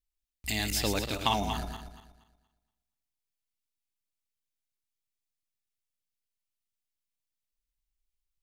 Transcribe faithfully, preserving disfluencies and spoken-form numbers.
and select a polymer.